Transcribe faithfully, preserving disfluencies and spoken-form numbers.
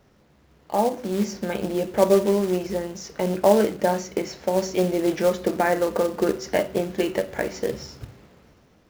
All these might be probable reasons, and all it does is force individuals to buy local goods at inflated prices.